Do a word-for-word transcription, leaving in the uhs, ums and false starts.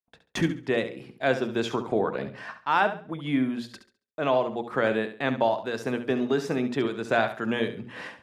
today as of this recording. I've used an Audible credit and bought this and have been listening to it this afternoon.